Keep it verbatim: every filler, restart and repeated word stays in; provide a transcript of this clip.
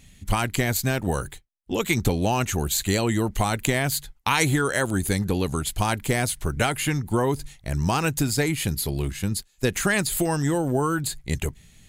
Podcast Network. Looking to launch or scale your podcast? I Hear Everything delivers podcast production, growth, and monetization solutions that transform your words into